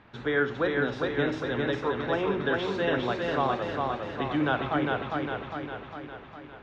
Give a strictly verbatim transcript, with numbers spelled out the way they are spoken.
bears witness against them. They proclaim their sin like Sodom. They do not hide it.